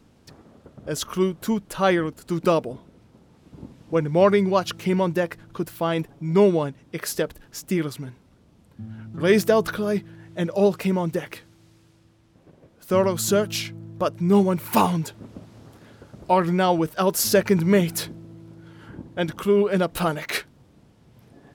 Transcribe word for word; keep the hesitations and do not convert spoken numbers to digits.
As crew too tired to double. When the morning watch came on deck, could find no one except steersman. Raised outcry, and all came on deck. Thorough search, but no one found. Are now without second mate, and crew in a panic.